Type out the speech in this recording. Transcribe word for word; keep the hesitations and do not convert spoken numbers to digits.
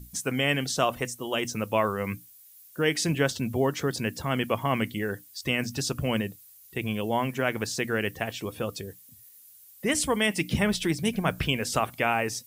the man himself hits the lights in the barroom. Gregson, dressed in board shorts and a Tommy Bahama gear, stands disappointed, taking a long drag of a cigarette attached to a filter. This romantic chemistry is making my penis soft, guys.